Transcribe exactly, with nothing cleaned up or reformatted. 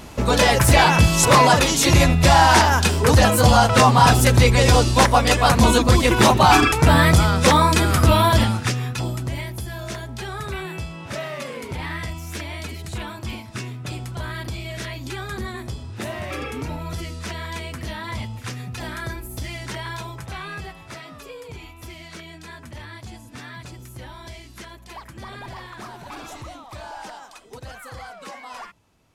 Гуляет вся школа, вечеринка. У Дензела дома все двигают попами под музыку хип-хопа. Панит полным ходом. У Дензела дома гуляют все девчонки и парни района. Музыка играет, танцы до упада. Родители на даче, значит все идет как надо. Вечеринка у Дензела дома.